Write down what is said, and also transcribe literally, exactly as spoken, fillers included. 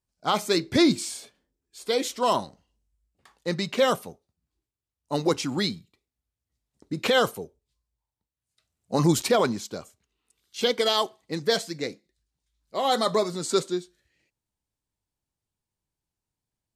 I say peace, stay strong, and be careful on what you read. Be careful on who's telling you stuff. Check it out, investigate. All right, my brothers and sisters.